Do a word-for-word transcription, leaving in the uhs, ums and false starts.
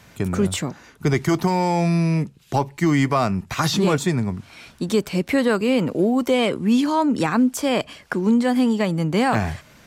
겠네요. 그렇죠. 근데 교통 법규 위반 다 신고할 네. 수 있는 겁니다. 이게 대표적인 오 대 위험 얌체 그 운전 행위가 있는데요. 네.